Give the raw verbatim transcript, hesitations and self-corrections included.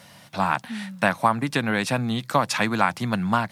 พลาดแต่ความที่เจเนอเรชันนี้ก็ใช้เวลาที่มันมาก